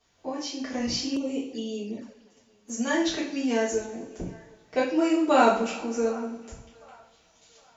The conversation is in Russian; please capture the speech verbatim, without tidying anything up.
Очень красивое имя. Знаешь, как меня зовут? Как мою бабушку зовут?